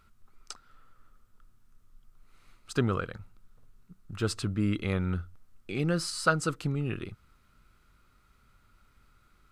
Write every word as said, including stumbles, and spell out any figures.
stimulating, just to be in in a sense of community.